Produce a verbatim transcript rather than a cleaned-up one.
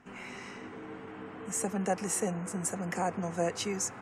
The seven deadly sins and seven cardinal virtues.